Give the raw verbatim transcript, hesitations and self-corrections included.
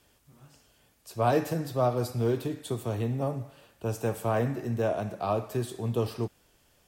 Zweitens war es nötig zu verhindern, dass der Feind in der Antarktis unterschlupf.